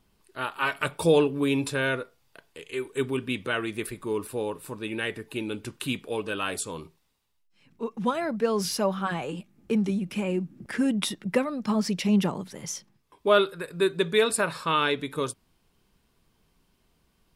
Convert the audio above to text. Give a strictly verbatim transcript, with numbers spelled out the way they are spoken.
a, a cold winter, it, it will be very difficult for, for the United Kingdom to keep all the lights on. Why are bills so high in the U K? Could government policy change all of this? Well, the, the, the bills are high because